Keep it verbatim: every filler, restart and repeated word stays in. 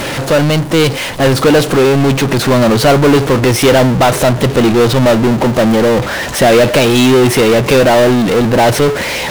Actualmente las escuelas prohíben mucho que suban a los árboles porque si era bastante peligroso, más de un compañero se había caído y se había quebrado el, el brazo